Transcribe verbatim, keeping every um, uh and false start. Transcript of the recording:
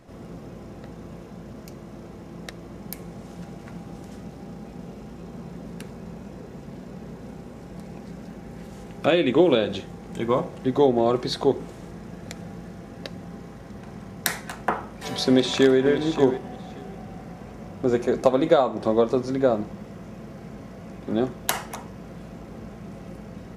Aí, ligou o L E D. Ligou? Ligou, uma hora piscou. Tipo, você mexeu ele, ele ligou. Mas é que tava ligado, então agora tá desligado. Entendeu?